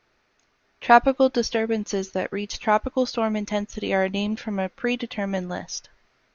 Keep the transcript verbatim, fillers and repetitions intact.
Tropical disturbances that reach tropical storm intensity are named from a predetermined list.